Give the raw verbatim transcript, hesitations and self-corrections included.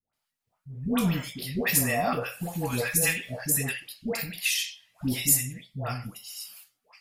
Warwick Wexner, propose la série à Cédric Wetwich, qui est séduit par l'idée.